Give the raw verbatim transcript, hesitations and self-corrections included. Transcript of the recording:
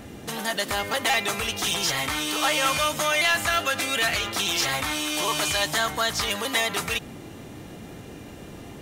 hada ka fada da mulki shani to ayo gogo ya saba dura aiki shani ko kasa ta kwace muna da